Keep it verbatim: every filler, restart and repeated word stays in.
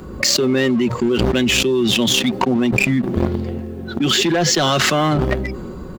semaine, découvrir plein de choses, j'en suis convaincu. Ursula Séraphin,